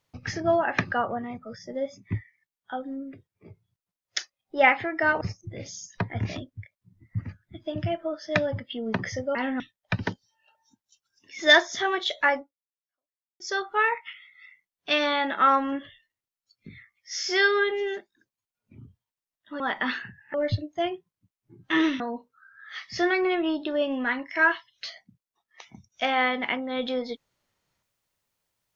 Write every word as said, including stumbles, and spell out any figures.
weeks ago. I forgot when I posted this. Um, yeah, I forgot what this. I think. I think I posted it like a few weeks ago. I don't know. So that's how much I so far, and um, soon, what, uh, or something. No. Soon I'm gonna be doing Minecraft, and I'm gonna do the